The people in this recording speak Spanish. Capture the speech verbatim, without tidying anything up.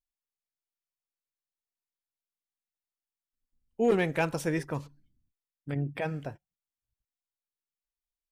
Uy, me encanta ese disco. Me encanta.